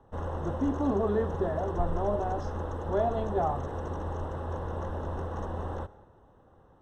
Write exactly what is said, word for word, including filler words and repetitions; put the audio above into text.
The people who lived there were known as Wailingar.